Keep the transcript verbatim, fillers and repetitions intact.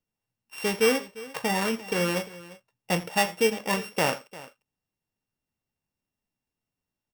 sugar, corn syrup, and pectin or starch.